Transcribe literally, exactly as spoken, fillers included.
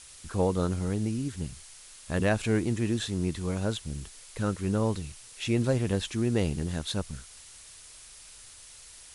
He called on her in the evening, and after introducing me to her husband, Count Rinaldi, she invited us to remain and have supper.